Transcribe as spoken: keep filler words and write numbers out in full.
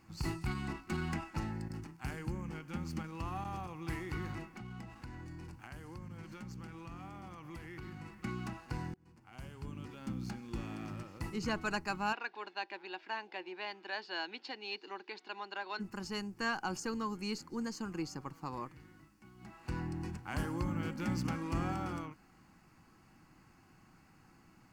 I wanna dance my lovely, I wanna dance my lovely, I wanna dance in love. I ja per acabar, recordar que a Vilafranca divendres a mitjanit l'Orquestra Mondragón presenta el seu nou disc Una sonrisa, por favor. I wanna dance my love.